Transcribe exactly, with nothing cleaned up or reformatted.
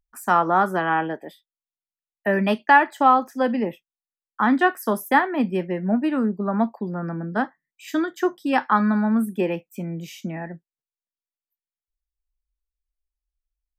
sağlığa zararlıdır. Örnekler çoğaltılabilir. Ancak sosyal medya ve mobil uygulama kullanımında şunu çok iyi anlamamız gerektiğini düşünüyorum.